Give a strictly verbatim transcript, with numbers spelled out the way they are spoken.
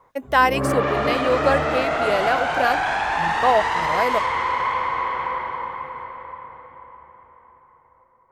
तारीख सोंपिल्लें योगर्ट पेय पियेल्या उपरांत म्हाका ओंकारो आयलो.